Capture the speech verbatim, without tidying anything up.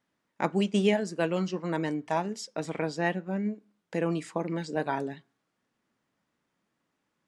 Avui dia els galons ornamentals es reserven per a uniformes de gala.